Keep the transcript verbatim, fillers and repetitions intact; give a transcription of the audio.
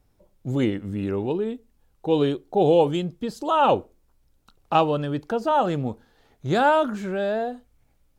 ви вірували, коли кого він післав? А вони відказали йому: як же